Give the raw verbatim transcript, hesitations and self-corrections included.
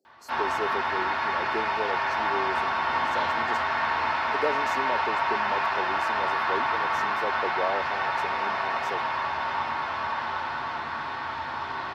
specifically, you know, getting rid of cheaters and, and such. We just, it doesn't seem like there's been much policing as of late, and it seems like the wall hacks and aim hacks have